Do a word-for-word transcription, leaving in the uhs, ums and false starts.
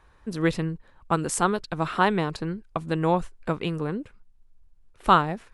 written on the summit of a high mountain of the north of England. five.